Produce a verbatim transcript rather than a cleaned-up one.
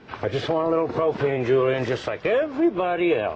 I just want a little propane, Julian, just like everybody else.